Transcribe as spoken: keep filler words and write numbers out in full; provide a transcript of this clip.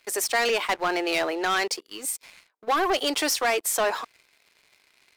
because Australia had one in the early nineties. Why were interest rates so high?